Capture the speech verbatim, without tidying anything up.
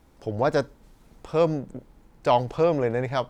ผมว่าจะเพิ่มจองเพิ่มเลยนะครับ